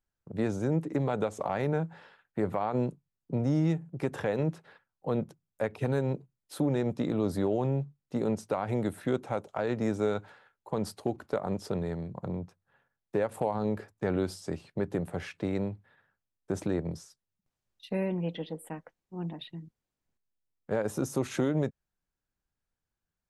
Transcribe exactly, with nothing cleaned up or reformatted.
Wir sind immer das eine, wir waren nie getrennt und erkennen zunehmend die Illusion, die uns dahin geführt hat, all diese Konstrukte anzunehmen. Und der Vorhang, der löst sich mit dem Verstehen des Lebens. Schön, wie du das sagst. Wunderschön. Ja, es ist so schön, mit